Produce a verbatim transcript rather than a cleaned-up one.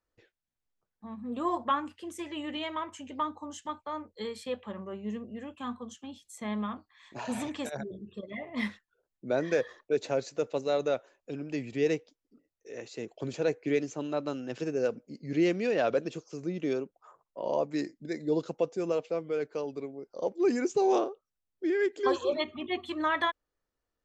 Hı hı. Yok, ben kimseyle yürüyemem çünkü ben konuşmaktan e, şey yaparım, böyle yürü, yürürken konuşmayı hiç sevmem. Hızım kesilir bir kere. Ben de böyle çarşıda, pazarda önümde yürüyerek e, şey konuşarak yürüyen insanlardan nefret ederim. Yürüyemiyor ya. Ben de çok hızlı yürüyorum. Abi bir de yolu kapatıyorlar falan böyle kaldırımı. Abla yürüsene. Niye Ay bekliyorsun? evet, bir de kimlerden